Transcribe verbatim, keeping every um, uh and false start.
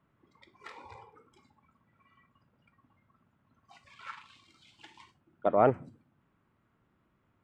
Cắt Oan.